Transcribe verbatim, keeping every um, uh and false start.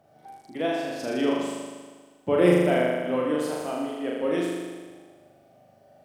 Gracias a Dios por esta gloriosa familia, por eso